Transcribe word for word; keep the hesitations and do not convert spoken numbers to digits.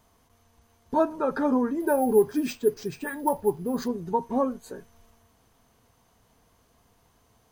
"Panna Karolina uroczyście przysięgła, podnosząc dwa palce."